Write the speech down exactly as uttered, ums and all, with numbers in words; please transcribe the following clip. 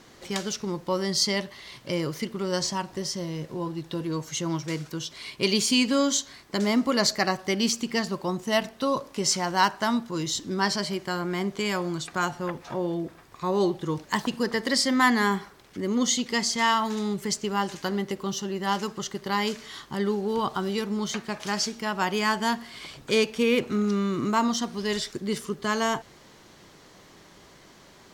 como poden ser eh, o Círculo das Artes e o Auditorio Fusión os Ventos, elixidos tamén polas características do concerto que se adaptan pois máis axeitadamente a un espazo ou a outro. A cincuenta e tres semana de música xa un festival totalmente consolidado pois que trae a Lugo a mellor música clásica variada e que mm, vamos a poder disfrutala